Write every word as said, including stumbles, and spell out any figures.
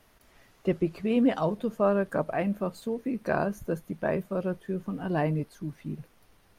Der bequeme Autofahrer gab einfach so viel Gas, dass die Beifahrertür von alleine zufiel.